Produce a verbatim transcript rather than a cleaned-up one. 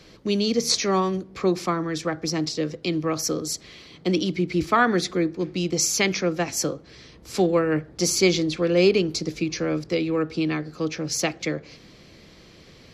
We need a strong pro-farmers representative in Brussels, and the E P P Farmers Group will be the central vessel for decisions relating to the future of the European agricultural sector.